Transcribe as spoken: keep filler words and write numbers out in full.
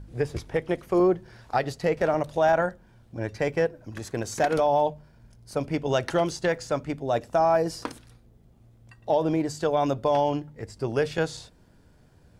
This is picnic food. I just take it on a platter. I'm going to take it. I'm just going to set it all. Some people like drumsticks. Some people like thighs. All the meat is still on the bone. It's delicious.